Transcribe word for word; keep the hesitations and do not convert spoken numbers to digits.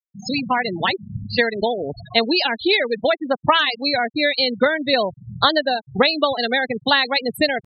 Sweetheart in white, shared in gold. And we are here with Voices of Pride. We are here in Guerneville under the rainbow and American flag right in the center of